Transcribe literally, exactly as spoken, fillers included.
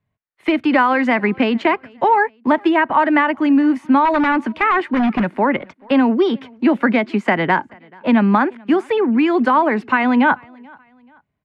fifty dollars every paycheck, or let the app automatically move small amounts of cash when you can afford it. In a week, you'll forget you set it up. In a month, you'll see real dollars piling up.